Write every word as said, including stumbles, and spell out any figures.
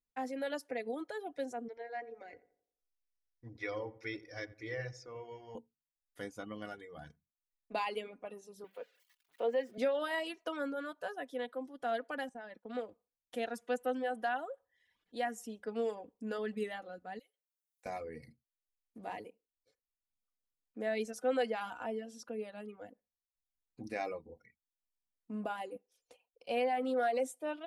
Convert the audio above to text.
¿Haciendo las preguntas o pensando en el animal? Yo pi- empiezo pensando en el animal. Vale, me parece súper. Entonces, yo voy a ir tomando notas aquí en el computador para saber cómo qué respuestas me has dado y así como no olvidarlas, ¿vale? Está bien. Vale. Me avisas cuando ya hayas escogido el animal. Ya lo voy. Vale. ¿El animal es terrestre?